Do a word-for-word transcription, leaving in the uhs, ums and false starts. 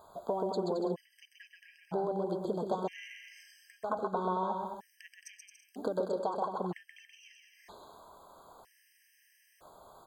ពន់ជាមួយនឹងបួននៃវិធានការរដ្ឋបាលក៏ដូចជាការដាក់គំនិត